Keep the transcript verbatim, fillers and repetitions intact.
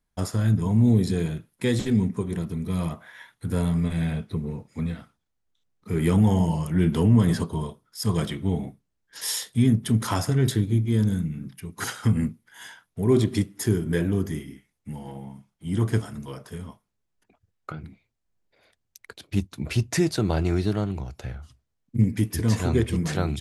가사에 너무 이제 깨진 문법이라든가 그다음에 또 뭐 뭐냐 그 영어를 너무 많이 섞어 써가지고 이게 좀 가사를 즐기기에는 조금 오로지 비트, 멜로디 뭐 이렇게 가는 것 같아요. 약간 그 비트, 비트에 좀 많이 의존하는 것 같아요. 음, 비트랑 비트랑 훅에 좀 많이 비트랑